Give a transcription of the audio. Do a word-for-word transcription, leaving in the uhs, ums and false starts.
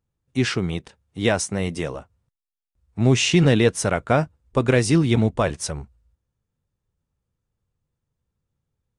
И шумит, ясное дело. Мужчина лет сорока погрозил ему пальцем.